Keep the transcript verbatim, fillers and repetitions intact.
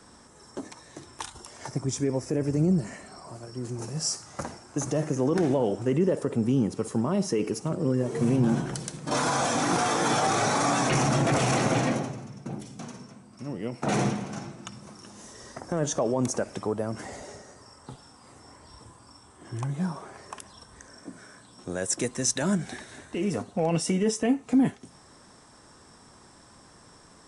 I think we should be able to fit everything in there. All I gotta do is move this. This deck is a little low. They do that for convenience, but for my sake, it's not really that convenient. There we go. And I just got one step to go down. There we go. Let's get this done. Diesel, want to see this thing? Come here.